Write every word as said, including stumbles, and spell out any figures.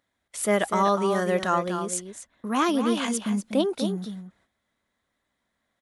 said, said all the all other, other dollies. dollies. Raggedy, Raggedy has been, has been thinking. thinking.